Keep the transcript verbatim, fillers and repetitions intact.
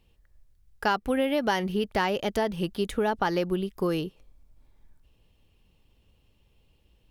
কাপোৰেৰে বান্ধি তাই এটা ঢেঁকীথোৰা পালে বুলি কৈ